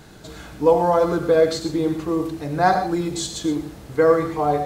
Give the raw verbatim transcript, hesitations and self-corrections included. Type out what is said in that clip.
Lower eyelid bags to be improved, and that leads to very high